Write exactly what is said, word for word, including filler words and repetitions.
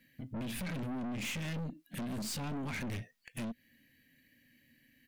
بالفعل هو من شأن الإنسان وحده